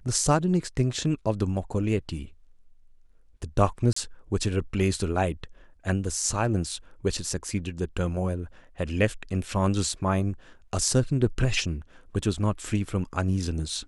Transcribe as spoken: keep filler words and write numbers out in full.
the sudden extinction of the Mokoleeti, the darkness which had replaced the light, and the silence which had succeeded the turmoil had left in Franz's mind a certain depression which was not free from uneasiness.